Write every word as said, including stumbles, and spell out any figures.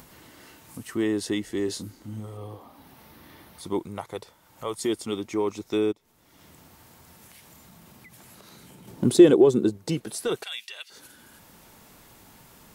Which way is he facing? Oh, it's about knackered. I would say it's another George the Third. I'm saying it wasn't as deep, it's still a canny depth.